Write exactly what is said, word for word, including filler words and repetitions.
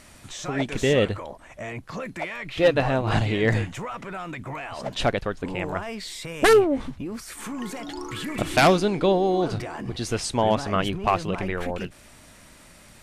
Shriek did. And click the action Get the hell out of here. Drop it on the ground. Just chuck it towards the camera. Oh, I say. Woo! You threw that beautifully. A thousand gold, well which is the smallest Reminds amount you possibly can be rewarded.